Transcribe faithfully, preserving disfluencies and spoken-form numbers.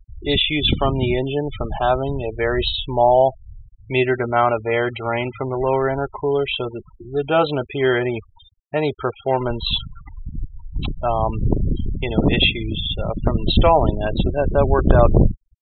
issues from the engine from having a very small metered amount of air drain from the lower intercooler, so that there doesn't appear any any performance um, you know issues uh, from installing that. So that that worked out